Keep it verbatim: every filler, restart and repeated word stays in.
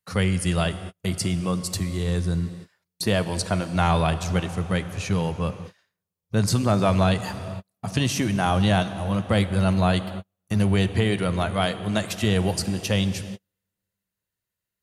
crazy like eighteen months, two years, and see, everyone's kind of now like just ready for a break for sure. But then sometimes I'm like, I finish shooting now, and yeah, I want a break. But then I'm like in a weird period where I'm like, right, well, next year, what's going to change